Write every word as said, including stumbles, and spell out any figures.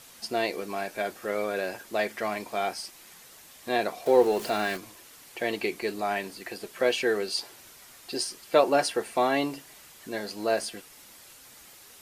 night with my iPad Pro at a life drawing class, and I had a horrible time trying to get good lines because the pressure was just felt less refined and there was less